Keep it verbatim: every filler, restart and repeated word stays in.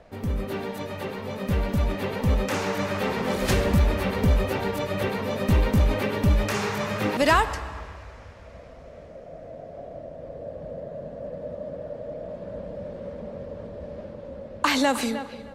Virat, I love you.